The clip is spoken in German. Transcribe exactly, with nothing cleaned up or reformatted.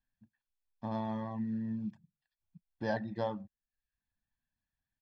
Ähm, bergiger